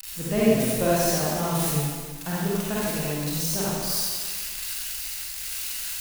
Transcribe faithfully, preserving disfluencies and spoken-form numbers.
The baby burst out laughing and looked back again at his ducks.